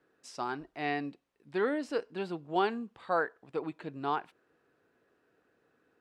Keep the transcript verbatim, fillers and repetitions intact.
son, and there is a there's a one part that we could not